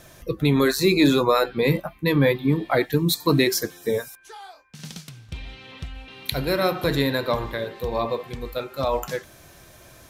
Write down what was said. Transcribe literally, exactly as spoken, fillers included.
अपनी मर्जी की जुबान में अपने मेन्यू आइटम्स को देख सकते हैं। अगर आपका जेन अकाउंट है तो आप अपनी मुतल्लिका आउटलेट